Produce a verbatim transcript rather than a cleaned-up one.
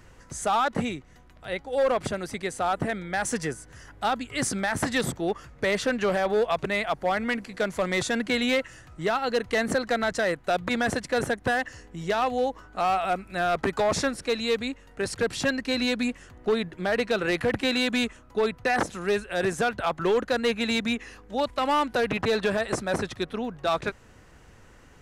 साथ ही एक और ऑप्शन उसी के साथ है मैसेजेस। अब इस मैसेजेस को पेशेंट जो है वो अपने अपॉइंटमेंट की कंफर्मेशन के लिए या अगर कैंसिल करना चाहे तब भी मैसेज कर सकता है, या वो प्रिकॉशंस के लिए भी, प्रिस्क्रिप्शन के लिए भी, कोई मेडिकल रिकॉर्ड के लिए भी, कोई टेस्ट रिजल्ट अपलोड करने के लिए भी, वो तमाम तर डिटेल जो है इस मैसेज के थ्रू डॉक्टर